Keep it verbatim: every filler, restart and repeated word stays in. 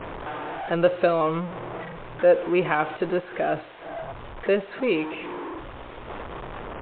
and the film that we have to discuss this week.